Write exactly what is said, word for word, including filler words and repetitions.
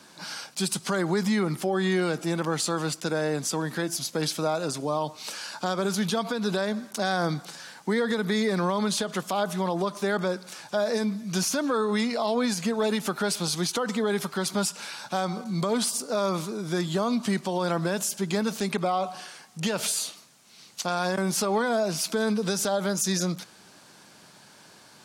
just to pray with you and for you at the end of our service today. And so we're going to create some space for that as well. Uh, but as we jump in today, um, we are going to be in Romans chapter five, if you want to look there. But uh, in December, we always get ready for Christmas. We start to get ready for Christmas. Um, most of the young people in our midst begin to think about gifts. Uh, and so we're going to spend this Advent season